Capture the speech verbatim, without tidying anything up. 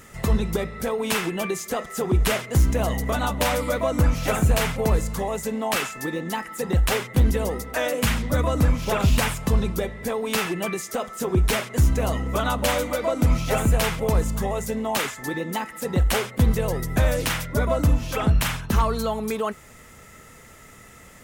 Only get pay we, we know they stop till we get the stuff. Burna Boy revolution. S L boys causing noise with a knock to the open door. Hey, revolution. But shots only get pay we, we know they stop till we get the stuff. Burna Boy revolution. S L boys causing noise with a knock to the open door. Hey, revolution. How long me don't